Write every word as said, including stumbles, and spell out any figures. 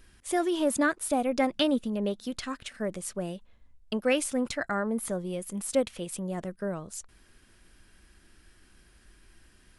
Sylvia has not said or done anything to make you talk to her this way. And Grace linked her arm in Sylvia's and stood facing the other girls.